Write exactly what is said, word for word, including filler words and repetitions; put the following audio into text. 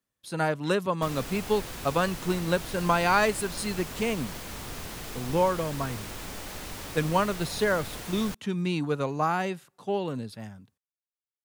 and I have lived among a people of unclean lips, and my eyes have seen the King, the Lord Almighty. Then one of the seraphs flew to me with a live coal in his hand.